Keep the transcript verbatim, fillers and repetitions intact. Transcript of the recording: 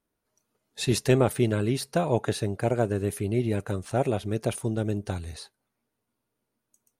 Sistema finalista o que se encarga de definir y alcanzar las metas fundamentales.